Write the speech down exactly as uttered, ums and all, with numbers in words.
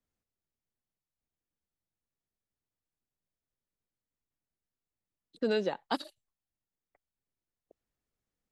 真的假？